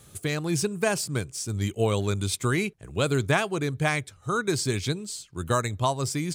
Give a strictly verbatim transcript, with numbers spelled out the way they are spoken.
family's investments in the oil industry and whether that would impact her decisions regarding policies